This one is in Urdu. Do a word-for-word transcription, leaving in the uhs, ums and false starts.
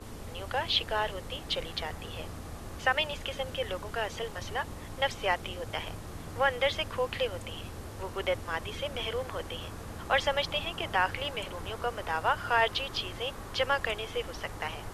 کا شکار ہوتی چلی جاتی ہے۔ سامعین، اس قسم کے لوگوں کا اصل مسئلہ نفسیاتی ہوتا ہے۔ وہ اندر سے کھوکھلے ہوتے ہیں، وہ قدرت مادی سے محروم ہوتے ہیں اور سمجھتے ہیں کہ داخلی محرومیوں کا مداوع خارجی چیزیں جمع کرنے سے ہو سکتا ہے۔